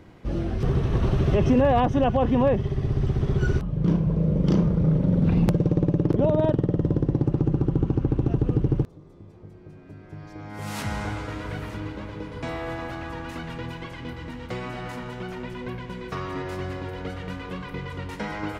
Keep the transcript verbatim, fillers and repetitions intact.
एकछिन है आँसुलाई पर्ख्यौँ है।